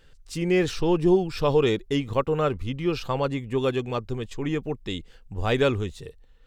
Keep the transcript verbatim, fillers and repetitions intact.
চীনের শৌঝউ শহরের এই ঘটনার ভিডিও সামাজিক যোগাযোগ মাধ্যমে ছড়িয়ে পড়তেই ভাইরাল হয়েছে